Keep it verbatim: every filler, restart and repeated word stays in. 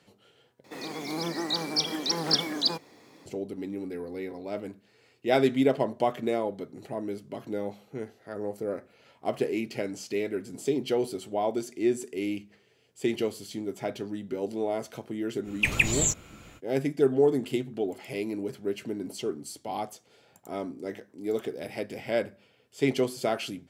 Old Dominion when they were laying eleven. Yeah, they beat up on Bucknell, but the problem is Bucknell, eh, I don't know if they're up to A ten standards. And Saint Joseph's, while this is a Saint Joseph's team that's had to rebuild in the last couple of years and retool, I think they're more than capable of hanging with Richmond in certain spots. Um, like you look at, at head-to-head, Saint Joseph's actually